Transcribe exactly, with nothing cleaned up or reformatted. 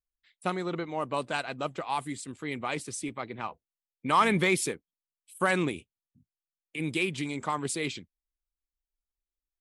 Tell me a little bit more about that. I'd love to offer you some free advice to see if I can help. Non-invasive, friendly, engaging in conversation.